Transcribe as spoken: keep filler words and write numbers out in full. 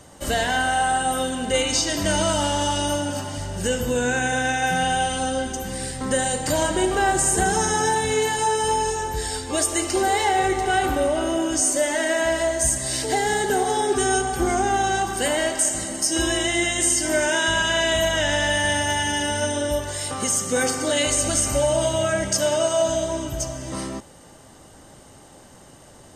Foundation of the world, the coming Messiah was declared by Moses and all the prophets to Israel. His birthplace was foretold